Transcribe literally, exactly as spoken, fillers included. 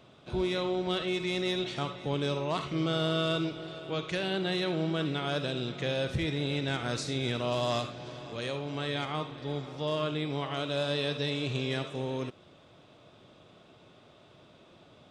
يومئذ الحق للرحمن وكان يوما على الكافرين عسيرا ويوم يعض الظالم على يديه يقول